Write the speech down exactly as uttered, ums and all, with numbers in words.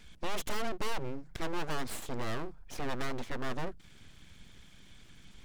There's Dolly Parton. Come with us, you know, she reminded her mother.